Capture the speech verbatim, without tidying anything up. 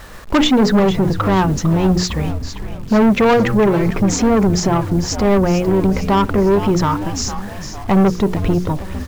Pushing his way through the crowds in Main Street, young George Willard concealed himself in the stairway leading to Doctor Ruthie's office and looked at the people.